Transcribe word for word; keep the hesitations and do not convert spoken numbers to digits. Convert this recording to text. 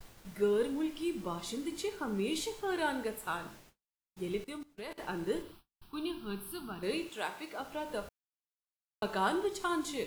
غٲر مُلکی باشنٛدٕ چھِ ہمیشہِ حٲران گژھان ییٚلہِ تِم پرٛٮ۪تھ اندٕ کُنہِ حٲدثہٕ ورٲے ٹریفک افراتفری پکان وٕچھان چھِ۔